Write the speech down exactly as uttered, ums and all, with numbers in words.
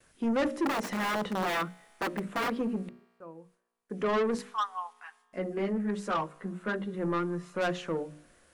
He lifted his hand to knock, but before he could do so, the door was flung open, and Min herself confronted him on the threshold.